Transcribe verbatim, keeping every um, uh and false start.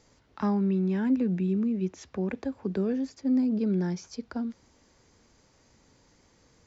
а у меня любимый вид спорта художественная гимнастика